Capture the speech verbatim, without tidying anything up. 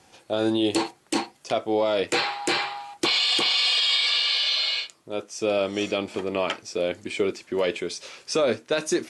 and then you tap away. That's uh, me done for the night, so be sure to tip your waitress. So that's it.